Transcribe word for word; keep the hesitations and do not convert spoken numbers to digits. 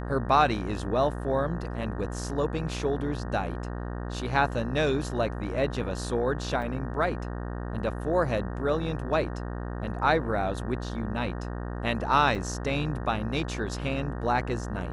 Her body is well formed and with sloping shoulders dight. She hath a nose like the edge of a sword shining bright, and a forehead brilliant white, and eyebrows which unite, and eyes stained by nature's hand black as night.